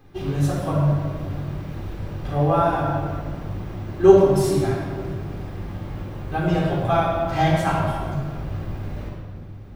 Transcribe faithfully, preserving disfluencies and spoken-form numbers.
เลยสักคนเพราะว่าลูกผมเสียแล้วเมียผมก็แท้งสามคน